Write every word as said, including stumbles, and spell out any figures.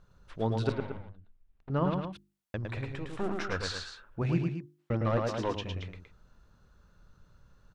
wandered no, and came to a fortress where he for a night's lodging.